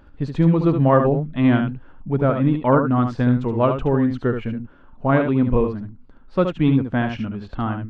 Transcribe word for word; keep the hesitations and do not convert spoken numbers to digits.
His tomb was of marble and, without any art nonsense or laudatory inscription, quietly imposing, such being the fashion of his time.